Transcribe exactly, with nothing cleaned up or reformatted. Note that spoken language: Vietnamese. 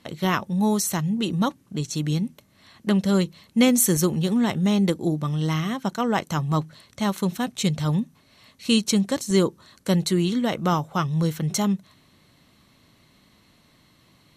gạo, ngô, sắn bị mốc để chế biến. Đồng thời, nên sử dụng những loại men được ủ bằng lá và các loại thảo mộc theo phương pháp truyền thống. Khi chưng cất rượu, cần chú ý loại bỏ khoảng mười phần trăm